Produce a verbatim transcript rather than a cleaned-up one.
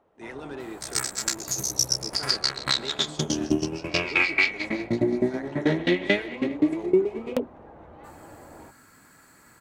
They eliminated certain illnesses and stuff. They try to make it so that